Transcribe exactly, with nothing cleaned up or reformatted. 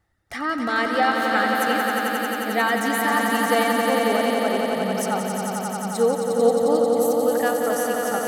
था Maria Francis Rajisha विजयनको वरिपरि हुनुहुन्छ, जो खो खो स्कुलका प्रशिक्षक